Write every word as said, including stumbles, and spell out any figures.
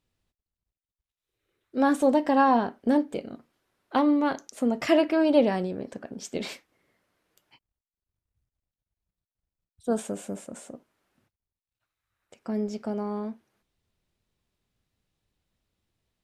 まあそう、だから、なんていうの、あんま、その軽く見れるアニメとかにしてる。そうそうそうそうそう。って感じかな。